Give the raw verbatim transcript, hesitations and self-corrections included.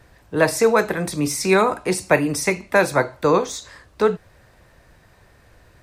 La seua transmissió és per insectes vectors, tots